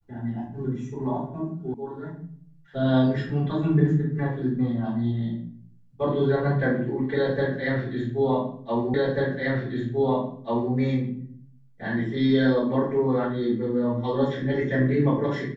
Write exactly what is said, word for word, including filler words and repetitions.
يعني اعتمد الشغل اكتر والشغل ده، فمش منتظم بنسبة مية في المية يعني. برضو زي ما انت بتقول كده، تلات ايام في الاسبوع او كده تلات ايام في الاسبوع او يومين. يعني في برضو يعني بيبقى محاضرات في النادي، تمرين ما بروحش